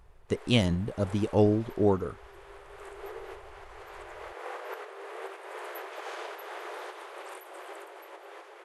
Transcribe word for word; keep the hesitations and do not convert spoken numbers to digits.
the end of the old order.